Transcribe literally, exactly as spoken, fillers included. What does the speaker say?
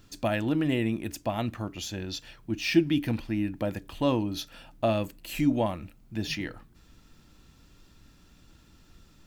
by eliminating its bond purchases, which should be completed by the close of Q one this year.